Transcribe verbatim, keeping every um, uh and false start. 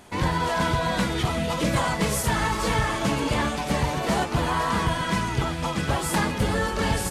Kita bisa jadi yang terdepan.